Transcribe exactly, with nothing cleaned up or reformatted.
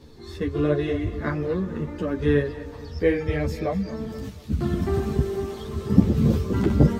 সেগুলারই আঙুল একটু আগে পেরে নিয়ে আসলাম।